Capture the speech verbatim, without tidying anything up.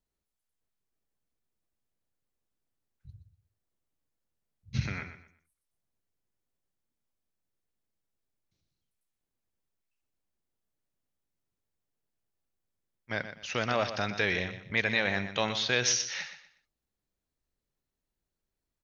Me suena bastante bien. Mira, Nieves, entonces